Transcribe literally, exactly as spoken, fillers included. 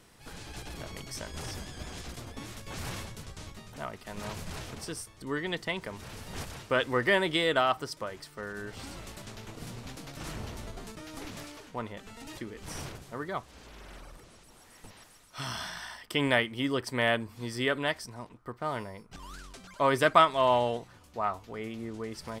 That makes sense. Now I can, though. It's just, we're gonna tank him. But we're gonna get off the spikes first. One hit, two hits. There we go. King Knight, he looks mad. Is he up next? No, Propeller Knight. Oh, is that bomb? Oh, wow. Way you waste my